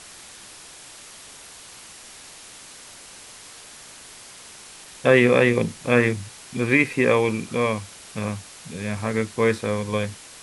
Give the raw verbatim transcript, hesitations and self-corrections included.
ايوه ايوه ايوه، الريفي او ال... اه اه يعني حاجة كويسة والله.